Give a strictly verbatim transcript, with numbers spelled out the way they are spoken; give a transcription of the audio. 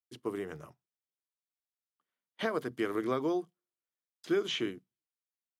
по временам. Have — это первый глагол. Следующий